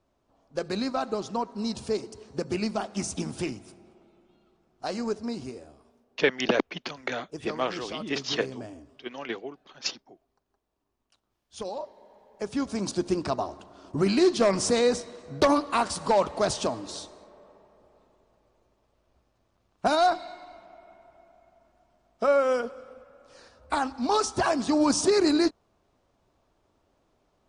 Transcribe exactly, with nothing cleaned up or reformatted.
The believer does not need faith. The believer is in faith. Are you with me here? Camilla Pitanga et Marjorie Estiano tenant les rôles principaux. So, a few things to think about. Religion says, don't ask God questions. Huh? Uh, and most times you will see religion